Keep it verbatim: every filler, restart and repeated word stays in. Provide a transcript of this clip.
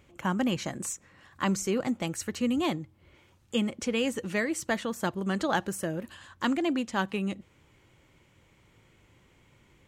combinations. I'm Sue, and thanks for tuning in. In today's very special supplemental episode, I'm going to be talking